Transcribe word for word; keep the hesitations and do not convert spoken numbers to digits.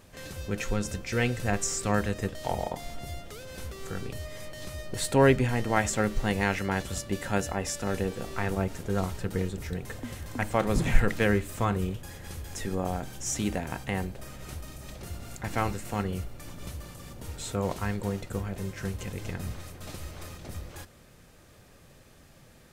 which was the drink that started it all for me. The story behind why I started playing Azure Mines was because I started, I liked the Doctor Bears drink. I thought it was very, very funny to uh, see that, and I found it funny, so I'm going to go ahead and drink it again.